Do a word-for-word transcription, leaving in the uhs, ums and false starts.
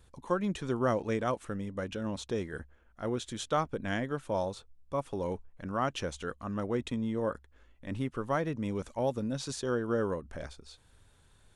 According to the route laid out for me by General Stager, I was to stop at Niagara Falls, Buffalo, and Rochester on my way to New York, and he provided me with all the necessary railroad passes.